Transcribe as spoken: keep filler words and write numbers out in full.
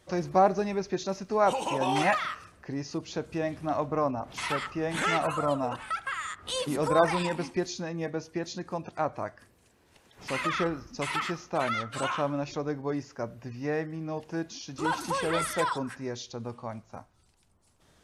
To jest bardzo niebezpieczna sytuacja, nie? Chrisu, przepiękna obrona, przepiękna obrona. I od razu niebezpieczny, niebezpieczny kontratak. Co tu się, co tu się stanie? Wracamy na środek boiska. dwie minuty trzydzieści siedem sekund jeszcze do końca.